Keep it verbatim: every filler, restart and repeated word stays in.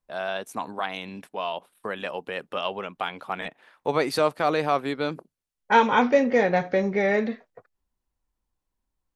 Uh, it's not rained, well, for a little bit, but I wouldn't bank on it. What about yourself, Callie? How have you been? Um, I've been good. I've been good.